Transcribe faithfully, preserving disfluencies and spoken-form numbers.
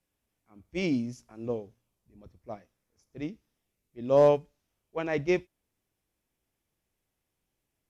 and peace and love, they multiply. Verse three, beloved, when I gave